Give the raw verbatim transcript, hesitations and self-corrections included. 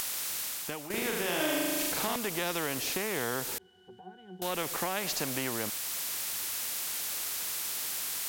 that we then come together and share the body and blood of Christ and be reminded